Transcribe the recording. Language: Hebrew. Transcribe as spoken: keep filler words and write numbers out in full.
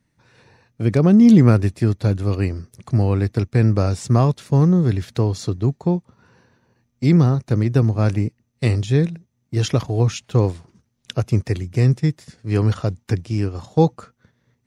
וגם אני לימדתי אותה דברים, כמו לטלפן בסמארטפון ולפתור סודוקו. אמא תמיד אמרה לי, אנג'ל, יש לך ראש טוב. את אינטליגנטית, ויום אחד תגיעי רחוק,